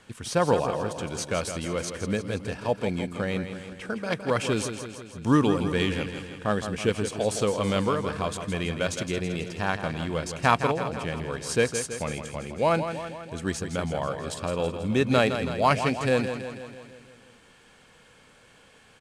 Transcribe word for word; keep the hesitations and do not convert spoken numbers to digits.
for several hours to discuss the U S commitment to helping Ukraine turn back Russia's brutal invasion. Congressman Schiff is also a member of the House committee investigating the attack on the U S Capitol on January sixth, twenty twenty-one. His recent memoir is titled Midnight in Washington.